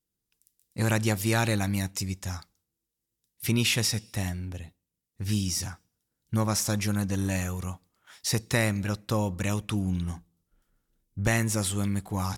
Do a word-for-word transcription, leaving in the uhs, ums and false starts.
È ora di avviare la mia attività. Finisce settembre, Visa, nuova stagione dell'euro, settembre, ottobre, autunno. Benza su emme quattro.